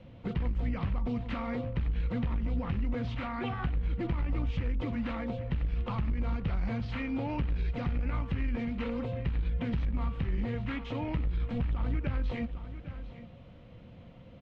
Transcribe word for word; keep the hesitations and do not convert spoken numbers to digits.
We come for you have a good time. We want you want you waistline. We want you shake your behind. I'm in a dancing mood, girl, and I'm feeling good. This is my favorite tune. What are you dancing?